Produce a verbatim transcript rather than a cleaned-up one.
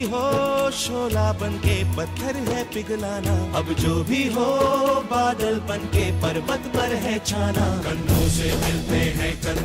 हो शोला बन के पत्थर है पिघलाना, अब जो भी हो बादल बन के पर्वत पर है छाना। कंधों से मिलते हैं